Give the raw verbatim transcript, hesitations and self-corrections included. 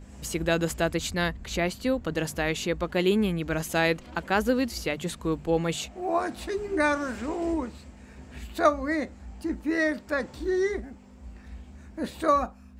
Всегда достаточно. К счастью, подрастающее поколение не бросает, оказывает всяческую помощь. Очень горжусь, что вы теперь такие, что